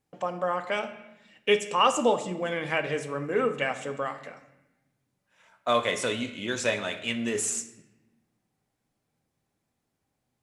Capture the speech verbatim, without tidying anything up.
on Braca. It's possible he went and had his removed after Braca. Okay, so you, you're saying like in this